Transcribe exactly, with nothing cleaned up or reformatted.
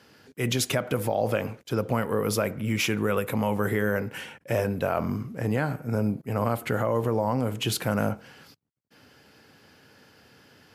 it just kept evolving to the point where it was like, you should really come over here. And, and, um, and yeah. And then, you know, after however long, I've just kind of